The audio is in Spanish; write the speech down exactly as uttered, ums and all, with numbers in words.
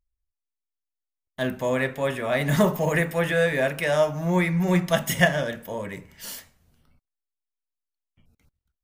Al pobre pollo. Ay, no, pobre pollo debió haber quedado muy, muy pateado el pobre.